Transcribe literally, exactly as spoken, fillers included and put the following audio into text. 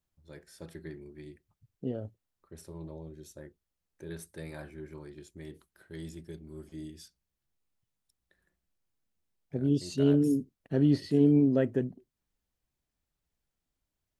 It was like such a great movie. Yeah. Christopher Nolan just like did his thing as usual. He just made crazy good movies. Have And I you think that's seen have you seen like the